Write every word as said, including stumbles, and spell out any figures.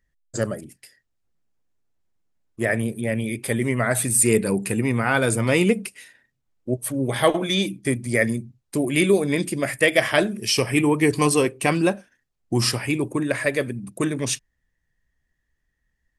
زمايلك. يعني يعني اتكلمي معاه في الزياده واتكلمي معاه على زمايلك، وف- وحاولي تد يعني تقولي له ان انت محتاجه حل، اشرحي له وجهه نظرك كامله، واشرحي له كل حاجه بكل مشكله